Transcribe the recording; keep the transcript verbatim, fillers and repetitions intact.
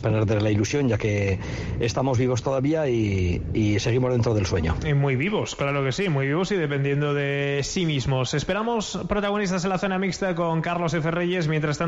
perder la ilusión, ya que estamos vivos todavía y, y seguimos dentro del sueño. Y muy vivos, claro que sí, muy vivos y dependiendo de sí mismos. Esperamos protagonistas en la zona mixta con Carlos F. Reyes, mientras tanto